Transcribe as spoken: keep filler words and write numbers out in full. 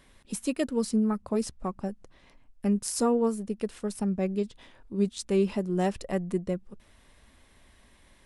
His ticket was in McCoy's pocket, and so was the ticket for some baggage which they had left at the depot.